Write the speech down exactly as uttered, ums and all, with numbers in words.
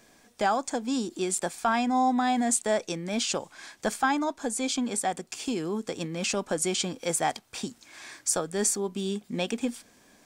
Delta V is the final minus the initial. The final position is at Q, the initial position is at P. So this will be negative